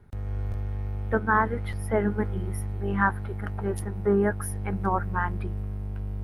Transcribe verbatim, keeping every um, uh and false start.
The marriage ceremonies may have taken place in Bayeux in Normandy.